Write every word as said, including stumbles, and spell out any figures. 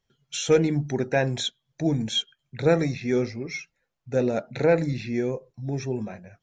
Són importants punts religiosos de la religió musulmana.